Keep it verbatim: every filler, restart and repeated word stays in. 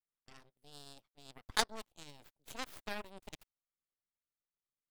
Um, the, the Republic is just starting to